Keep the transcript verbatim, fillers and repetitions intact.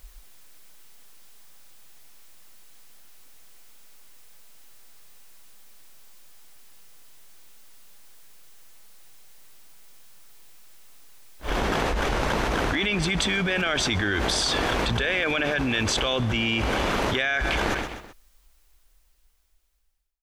Greetings YouTube and R C groups. Today I went ahead and installed the Yak